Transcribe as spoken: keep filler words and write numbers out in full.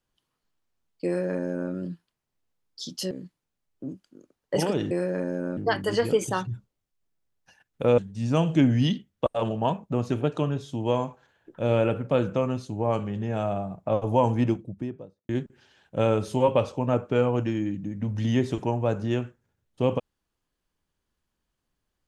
Que qui te est-ce que, Ouais, heu, tu as tu as déjà fait ça? Heu, disons que oui, par moment. Donc c'est vrai qu'on est souvent, heu, la plupart du temps, on est souvent amené à à avoir envie de couper parce que, heu, soit parce qu'on a peur de de d'oublier ce qu'on va dire, soit